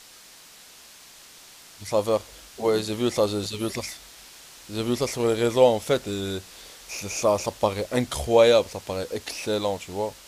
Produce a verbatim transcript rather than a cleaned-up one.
de saveur. Ouais, j'ai vu ça, j'ai j'ai vu ça. J'ai vu ça sur les réseaux en fait et ça, ça paraît incroyable, ça paraît excellent, tu vois.